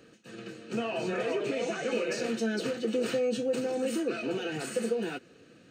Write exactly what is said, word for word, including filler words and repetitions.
No, man, you can't do it. Sometimes we have to do things you wouldn't normally do, no matter how difficult, how